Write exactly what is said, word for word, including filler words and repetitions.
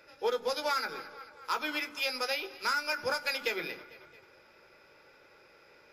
ஒரு பொதுவானது. அபிவிருத்தி என்பதை நாங்கள் புறக்கணிக்கவில்லை.